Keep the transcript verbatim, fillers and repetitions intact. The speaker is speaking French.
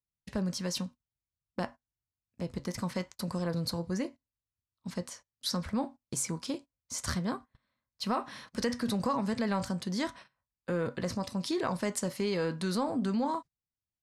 j'ai pas de motivation. Bah, bah peut-être qu'en fait, ton corps il a besoin de se reposer. En fait, tout simplement. Et c'est ok, c'est très bien. Tu vois ? Peut-être que ton corps, en fait, là, il est en train de te dire euh, laisse-moi tranquille, en fait, ça fait euh, deux ans, deux mois